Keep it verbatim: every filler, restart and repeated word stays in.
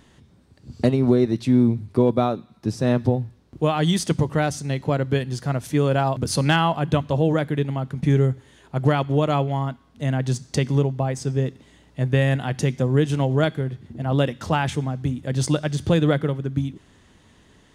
any way that you go about the sample? Well, I used to procrastinate quite a bit and just kind of feel it out. But so now I dump the whole record into my computer. I grab what I want and I just take little bites of it. And then I take the original record and I let it clash with my beat. I just, let, I just play the record over the beat.